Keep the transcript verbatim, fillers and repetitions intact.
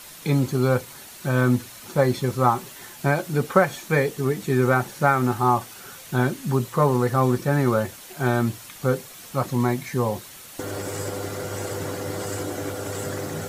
into the um, face of that. Uh, the press fit, which is about a thou and a half, uh, would probably hold it anyway, um, but that'll make sure.